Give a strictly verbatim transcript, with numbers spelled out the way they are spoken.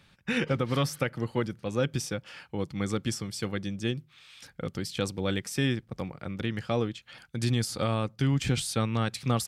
Это просто так выходит по записи. Вот, мы записываем все в один день. То есть сейчас был Алексей, потом Андрей Михайлович. Денис, а ты учишься на Технарском